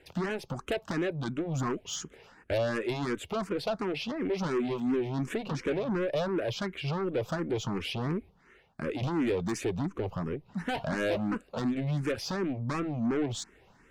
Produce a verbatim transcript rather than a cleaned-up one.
piastres pour quatre canettes de douze onces. Euh, et tu peux offrir ça à ton chien. Moi, il y a une fille que je connais, là, elle, à chaque jour de fête de son chien, euh, il est décédé, vous comprendrez, euh, elle lui versait une bonne mousse.